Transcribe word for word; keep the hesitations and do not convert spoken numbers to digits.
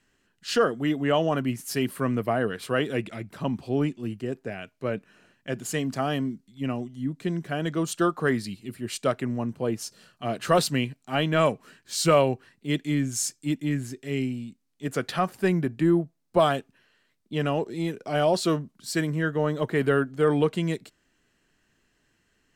Sure, we, we all want to be safe from the virus, right? I, I completely get that. But at the same time, you know, you can kind of go stir crazy if you're stuck in one place. Uh, trust me, I know. So it is it is a it's a tough thing to do. But, you know, I also sitting here going, okay, they're they're looking at